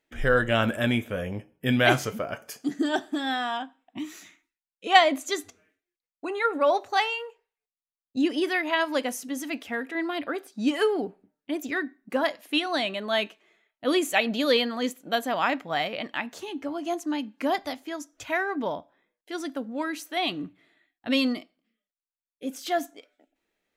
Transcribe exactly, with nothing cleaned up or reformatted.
Paragon anything in Mass Effect. Yeah, it's just, when you're role-playing, you either have, like, a specific character in mind, or it's you! And it's your gut feeling, and, like, at least ideally, and at least that's how I play, and I can't go against my gut. That feels terrible. It feels like the worst thing. I mean, it's just,